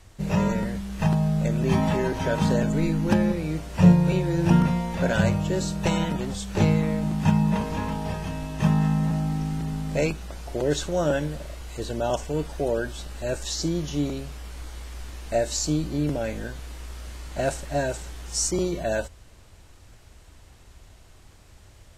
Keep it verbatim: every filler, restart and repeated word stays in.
air and leave teardrops everywhere. You think me rude, but I just stand and stare. Okay, chorus one is a mouthful of chords: F, C, G, F, C, E minor, F, F, C, F,